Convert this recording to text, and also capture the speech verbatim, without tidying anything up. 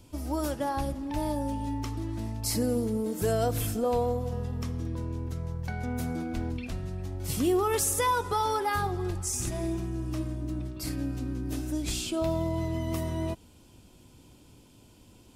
Would I nail you to the floor? If you were a sailboat, I would sail you to the shore.